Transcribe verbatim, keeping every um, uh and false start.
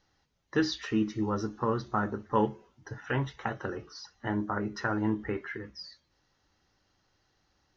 This treaty was opposed by the Pope, the French Catholics, and by Italian patriots.